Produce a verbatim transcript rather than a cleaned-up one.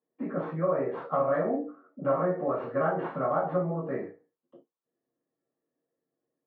L'edificació és, arreu, de rebles grans travats amb morter.